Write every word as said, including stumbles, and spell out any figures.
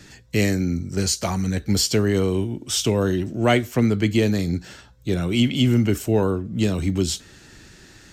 in this Dominic Mysterio story right from the beginning, you know, e- even before, you know, he was